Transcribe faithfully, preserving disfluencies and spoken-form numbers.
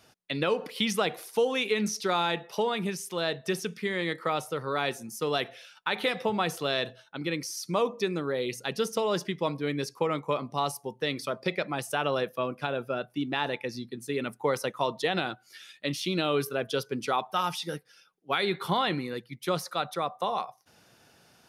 And nope, he's like fully in stride, pulling his sled, disappearing across the horizon. So like, I can't pull my sled. I'm getting smoked in the race. I just told all these people I'm doing this quote unquote impossible thing. So I pick up my satellite phone, kind of uh, thematic, as you can see. And of course I called Jenna, and she knows that I've just been dropped off. She's like, why are you calling me? Like, you just got dropped off.